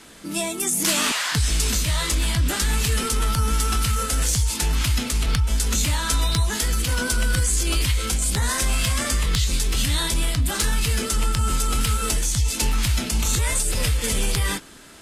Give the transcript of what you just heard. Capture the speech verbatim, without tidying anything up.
Я не зря, я не боюсь, я улыбнусь и знаешь, я не боюсь, если ты рядом.